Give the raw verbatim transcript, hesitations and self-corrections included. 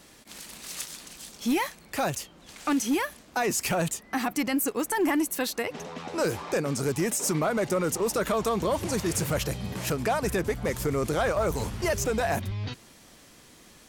Hier? Kalt. Und hier? Eiskalt. Habt ihr denn zu Ostern gar nichts versteckt? Nö, denn unsere Deals zum My McDonald's Oster-Countdown brauchen sich nicht zu verstecken. Schon gar nicht der Big Mac für nur drei Euro. Jetzt in der App.